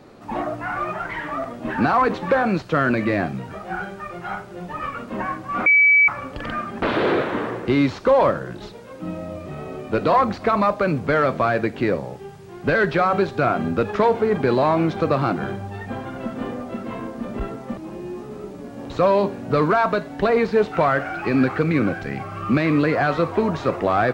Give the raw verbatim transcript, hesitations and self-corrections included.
Now it's Ben's turn again. He scores. The dogs come up and verify the kill. Their job is done. The trophy belongs to the hunter. So the rabbit plays his part in the community, mainly as a food supply